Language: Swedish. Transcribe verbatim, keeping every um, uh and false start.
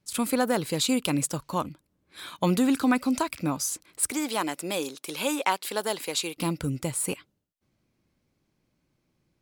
från Philadelphia kyrkan i Stockholm. Om du vill komma i kontakt med oss, skriv gärna ett mejl till hej at philadelphia kyrkan punkt se.